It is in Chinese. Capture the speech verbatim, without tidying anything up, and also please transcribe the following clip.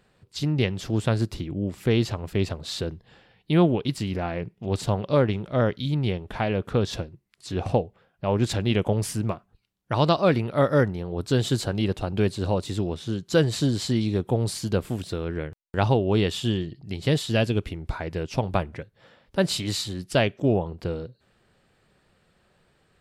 今年初算是体悟非常非常深，因为我一直以来，我从二零二一年开了课程之后，然后我就成立了公司嘛，然后到二零二二年我正式成立了团队之后，其实我是正式是一个公司的负责人，然后我也是领先时代这个品牌的创办人。但其实在过往的